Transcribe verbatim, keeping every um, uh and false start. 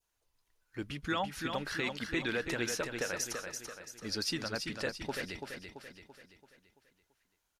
Le biplan fut donc rééquipé de l'atterrisseur terrestre, mais aussi d'un appuie-tête profilé.